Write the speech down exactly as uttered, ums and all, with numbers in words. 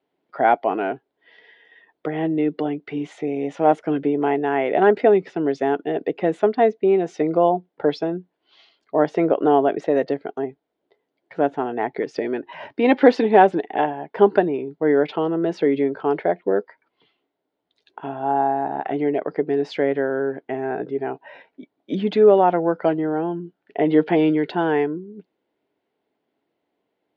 crap on a brand new blank P C. So that's going to be my night. And I'm feeling some resentment because sometimes being a single person or a single, no, let me say that differently because that's not an accurate statement. Being a person who has a uh, company where you're autonomous or you're doing contract work, uh, and you're a network administrator and, you know, you do a lot of work on your own and you're paying your time